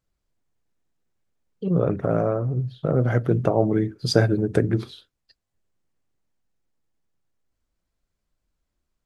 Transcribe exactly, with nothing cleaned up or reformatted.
انت انا بحب انت عمري سهل ان انت تجيب.